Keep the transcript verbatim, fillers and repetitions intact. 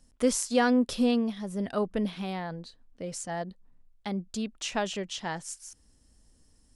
"This young king has an open hand," they said, "and deep treasure chests.